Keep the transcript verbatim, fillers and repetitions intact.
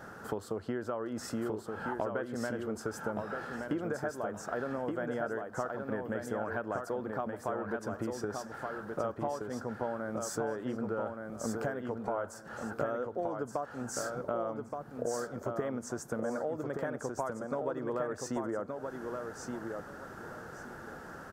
So here's our E C U, so our, our battery E C U, management system, battery even management the headlights. System. I don't know of any other car company that makes their own headlights. All the carbon fiber bits and pieces, uh, powertrain components, uh, even the uh, mechanical parts, uh, all the buttons, um, or infotainment system, and all the mechanical parts that nobody will ever see. We are